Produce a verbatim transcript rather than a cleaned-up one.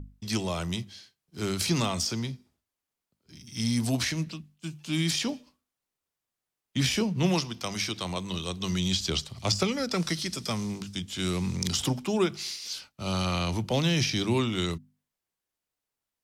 делами, э, финансами. И, в общем-то, и все. И все. Ну, может быть, там еще там одно, одно министерство. Остальное там какие-то там, так сказать, структуры, э, выполняющие роль